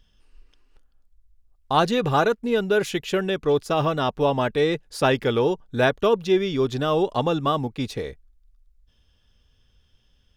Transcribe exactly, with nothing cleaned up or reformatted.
આજે ભારતની અંદર શિક્ષણને પ્રોત્સાહન આપવા માટે સાઇકલો, લેપટોપ જેવી યોજનાઓ અમલમાં મૂકી છે.